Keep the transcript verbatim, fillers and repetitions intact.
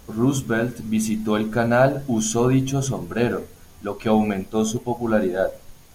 Roosevelt visitó el canal usó dicho sombrero, lo que aumentó su popularidad.